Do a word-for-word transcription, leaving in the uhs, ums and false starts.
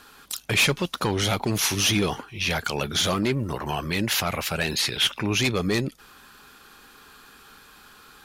Això pot causar confusió, ja que l'exònim normalment fa referència exclusivament